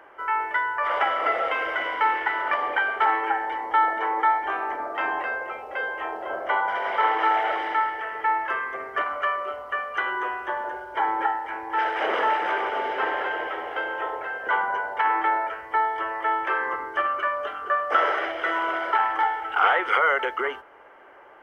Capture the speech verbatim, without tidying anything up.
I've heard a great